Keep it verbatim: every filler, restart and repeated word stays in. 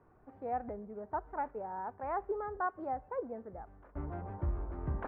share, dan juga subscribe ya. Kreasi mantap ya, sajian sedap.